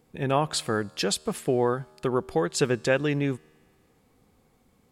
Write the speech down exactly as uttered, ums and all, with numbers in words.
in Oxford just before the reports of a deadly new